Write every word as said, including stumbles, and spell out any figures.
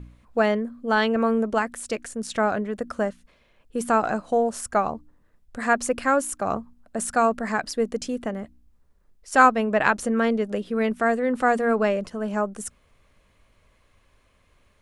when, lying among the black sticks and straw under the cliff, he saw a whole skull, perhaps a cow's skull, a skull perhaps with the teeth in it. Sobbing but absent-mindedly, he ran farther and farther away until he held the skull.